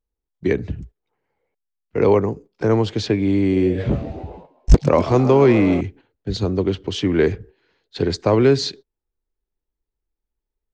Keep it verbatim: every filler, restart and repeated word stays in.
bien. Pero bueno, tenemos que seguir trabajando y pensando que es posible ser estables